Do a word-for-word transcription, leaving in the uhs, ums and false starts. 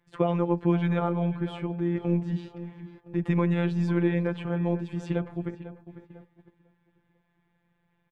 L'histoire ne repose généralement que sur des on-dit, des témoignages isolés et naturellement difficiles à prouver.